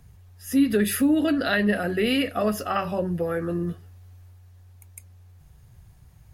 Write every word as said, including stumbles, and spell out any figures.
Sie durchfuhren eine Allee aus Ahornbäumen.